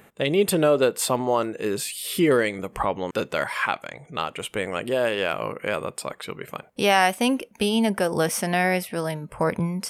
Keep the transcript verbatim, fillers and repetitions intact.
They need to know that someone is hearing the problem that they're having, not just being like, yeah, yeah, oh, yeah, that sucks, you'll be fine. Yeah, I think being a good listener is really important.